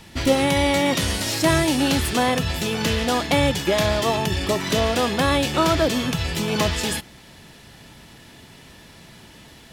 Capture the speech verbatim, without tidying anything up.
でシャイニースマイル君の笑顔心ない踊る気持ち